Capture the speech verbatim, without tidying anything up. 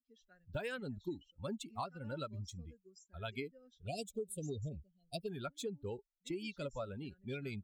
దయానంద్ కు మంచి ఆదరణ లభించింది. అలాగే రాజ్కోట్ సమూహం అతని లక్ష్యంతో చేయి కలపాలని నిర్ణయించుకుంది.